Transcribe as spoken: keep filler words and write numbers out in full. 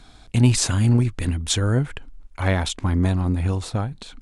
"Any sign we've been observed?" I asked my men on the hillsides.